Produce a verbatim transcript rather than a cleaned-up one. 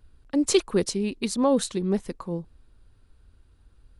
Antiquity is mostly mythical.